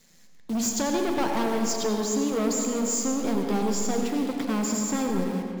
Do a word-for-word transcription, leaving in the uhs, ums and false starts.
We studied about Alice, Josie, Rosie, and Sue, and Danny Sentry, the class assignment.